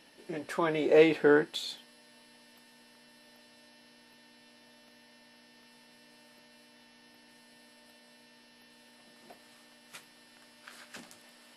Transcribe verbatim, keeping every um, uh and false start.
and twenty-eight hertz.